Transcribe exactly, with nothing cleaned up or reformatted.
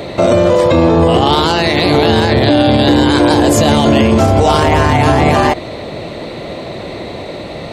Tell me why I